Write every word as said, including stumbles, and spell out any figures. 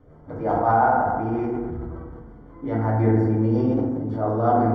seperti apa, tapi yang hadir di sini insya Allah